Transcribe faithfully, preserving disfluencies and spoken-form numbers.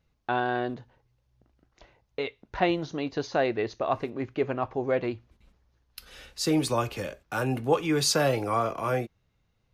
And it pains me to say this, but I think we've given up already. Seems like it. And what you were saying, I, I